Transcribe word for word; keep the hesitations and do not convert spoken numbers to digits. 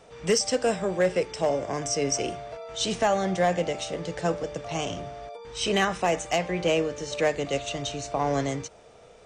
This took a horrific toll on Susie. She fell on drug addiction to cope with the pain. She now fights every day with this drug addiction she's fallen into.